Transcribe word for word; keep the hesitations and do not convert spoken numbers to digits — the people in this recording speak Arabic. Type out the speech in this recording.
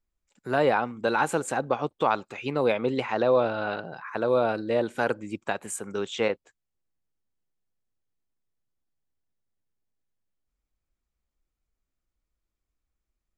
لا يا عم، ده العسل ساعات بحطه على الطحينة ويعمل لي حلاوة، حلاوة اللي هي الفرد دي بتاعت السندوتشات.